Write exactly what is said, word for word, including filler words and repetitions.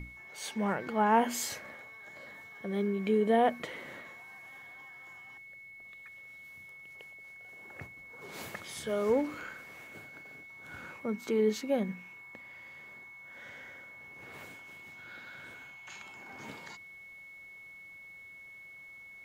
smart glass, and then you do that. So let's do this again.